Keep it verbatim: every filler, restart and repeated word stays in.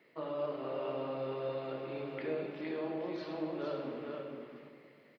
رسلا